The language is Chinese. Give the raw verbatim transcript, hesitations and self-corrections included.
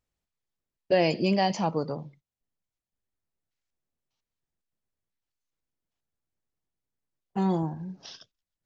对，应该差不多。嗯。